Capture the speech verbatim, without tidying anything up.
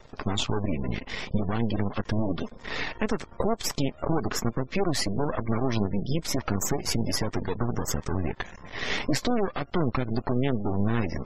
нашего времени, Евангелием от Иуды. Этот коптский кодекс на папирусе был обнаружен в Египте в конце семидесятых годов двадцатого века. Историю о том, как документ был найден